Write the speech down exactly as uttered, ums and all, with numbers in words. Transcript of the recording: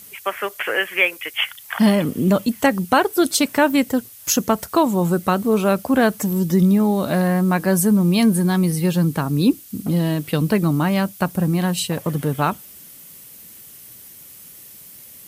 sposób zwieńczyć. No i tak bardzo ciekawie to przypadkowo wypadło, że akurat w dniu magazynu Między nami zwierzętami, piątego maja, ta premiera się odbywa.